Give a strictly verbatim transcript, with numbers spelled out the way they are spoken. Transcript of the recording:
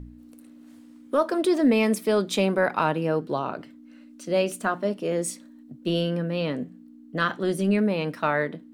Welcome to the Mansfield Chamber audio blog. Today's topic is being a man, not losing your man card,